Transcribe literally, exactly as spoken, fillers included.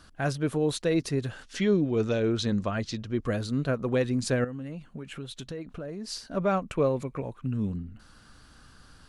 As before stated, few were those invited to be present at the wedding ceremony, which was to take place about twelve o'clock noon.